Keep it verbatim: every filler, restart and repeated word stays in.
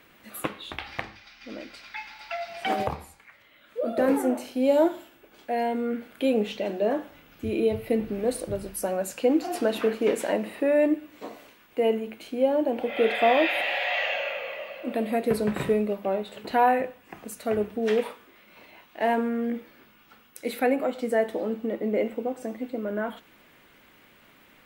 Jetzt nicht. Moment. So, jetzt. Und dann sind hier ähm, Gegenstände, die ihr finden müsst, oder sozusagen das Kind. Zum Beispiel hier ist ein Föhn, der liegt hier, dann drückt ihr drauf und dann hört ihr so ein Föhngeräusch. Total das tolle Buch. Ähm, ich verlinke euch die Seite unten in der Infobox, dann könnt ihr mal nach.